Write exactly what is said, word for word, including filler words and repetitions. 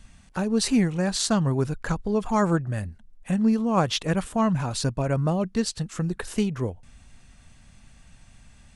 I was here last summer with a couple of Harvard men, and we lodged at a farmhouse about a mile distant from the cathedral.